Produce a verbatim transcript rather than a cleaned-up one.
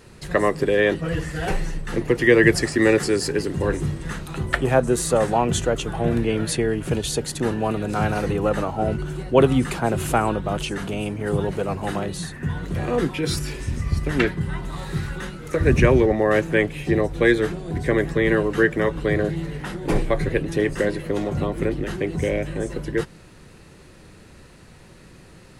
To come out today and, and put together a good sixty minutes is, is important. You had this uh, long stretch of home games here. You finished six two and one in the nine out of the eleven at home. What have you kind of found about your game here a little bit on home ice? Um, just starting to, starting to gel a little more, I think. You know, plays are becoming cleaner. We're breaking out cleaner. You know, pucks are hitting tape. Guys are feeling more confident, and I think, uh, I think that's a good